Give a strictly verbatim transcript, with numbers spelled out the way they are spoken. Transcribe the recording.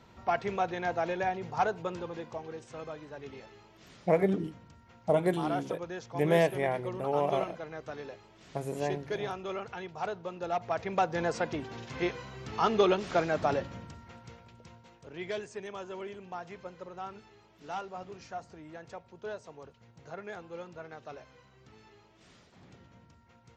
पाठिंबा देण्यात आलेला आहे आणि भारत बंद मध्ये काँग्रेस सहभागी झालेली आहे। महाराष्ट्र प्रदेश काँग्रेस कमिटीकडून आंदोलन करण्यात आलेलं आहे। शेतकरी आंदोलन आणि भारत बंदला पाठिंबा देण्यासाठी हे आंदोलन करण्यात आले। रिगल सिनेमाजवळील माजी पंतप्रधान लाल बहादूर शास्त्री यांच्या पुतळ्यासमोर धरणे आंदोलन धरण्यात आले।